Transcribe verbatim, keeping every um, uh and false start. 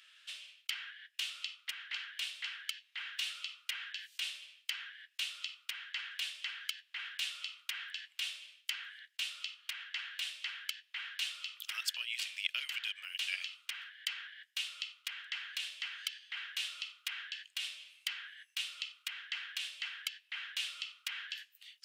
That's by using the overdub mode there.